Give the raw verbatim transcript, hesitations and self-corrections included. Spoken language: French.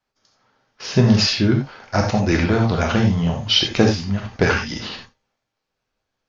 Ces messieurs attendaient l'heure de la réunion chez Casimir Perier.